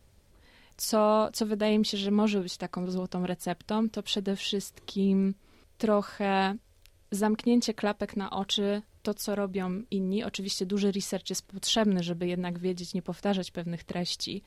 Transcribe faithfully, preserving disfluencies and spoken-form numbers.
Co, co wydaje mi się, że może być taką złotą receptą, to przede wszystkim trochę zamknięcie klapek na oczy, to co robią inni. Oczywiście duży research jest potrzebny, żeby jednak wiedzieć, nie powtarzać pewnych treści,